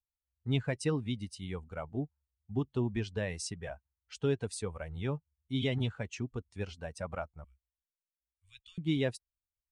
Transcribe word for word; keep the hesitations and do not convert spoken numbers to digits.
Не хотел видеть ее в гробу, будто убеждая себя, что это все вранье, и я не хочу подтверждать обратного. В итоге я